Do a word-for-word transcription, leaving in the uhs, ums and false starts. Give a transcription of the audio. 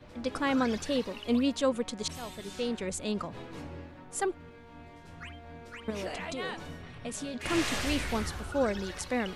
to climb on the table and reach over to the shelf at a dangerous angle. Some to do, as he had come to grief once before in the experiment.